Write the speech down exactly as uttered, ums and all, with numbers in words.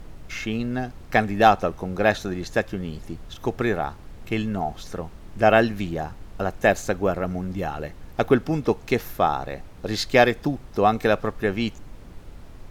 Sheen, candidato al Congresso degli Stati Uniti, scoprirà che il nostro darà il via alla terza guerra mondiale. A quel punto che fare? Rischiare tutto, anche la propria vita,